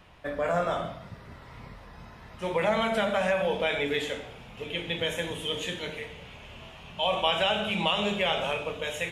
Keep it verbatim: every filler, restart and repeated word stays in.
बढ़ाना, जो बढ़ाना चाहता है वो होता है निवेशक, जो कि अपने पैसे को सुरक्षित रखे और बाजार की मांग के आधार पर पैसे